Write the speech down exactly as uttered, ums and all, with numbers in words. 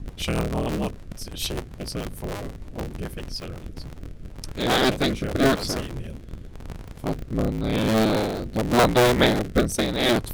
köra annat chip och sen få O G fixa det liksom. Ja, jag tänkte på det också. För att man, de blandar med bensin i ett